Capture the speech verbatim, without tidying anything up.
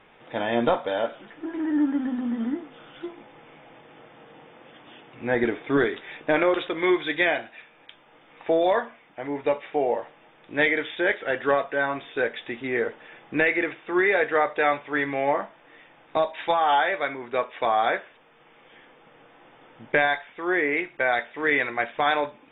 can I end up at? Negative three. Now notice the moves again. four, I moved up four. Negative six, I dropped down six to here. Negative three, I dropped down three more. Up five, I moved up five. Back three, back three, and my final